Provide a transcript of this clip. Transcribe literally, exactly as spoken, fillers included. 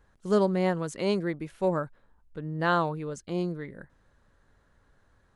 The little man was angry before, but now he was angrier.